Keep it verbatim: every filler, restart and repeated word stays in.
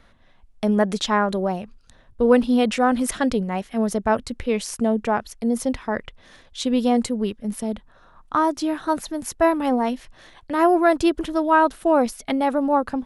and led the child away. But when he had drawn his hunting knife and was about to pierce Snowdrop's innocent heart, she began to weep and said, "Ah, dear huntsman, spare my life, and I will run deep into the wild forest and never more come